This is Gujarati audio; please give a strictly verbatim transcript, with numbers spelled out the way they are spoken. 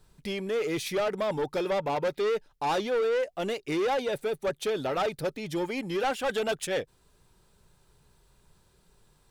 ટીમને એશિયાડમાં મોકલવા બાબતે આઈ ઓ એ અને એ આઈ એફ એફ વચ્ચે લડાઈ થતી જોવી નિરાશાજનક છે.